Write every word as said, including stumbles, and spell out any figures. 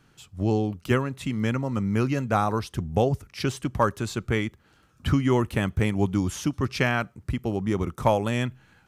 will guarantee minimum a million dollars to both just to participate to your campaign. We'll do a super chat. People will be able to call in.